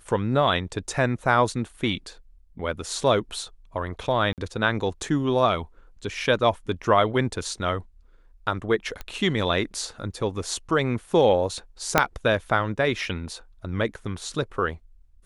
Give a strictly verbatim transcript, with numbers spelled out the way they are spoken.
from nine to ten thousand feet, where the slopes are inclined at an angle too low to shed off the dry winter snow, and which accumulates until the spring thaws sap their foundations and make them slippery.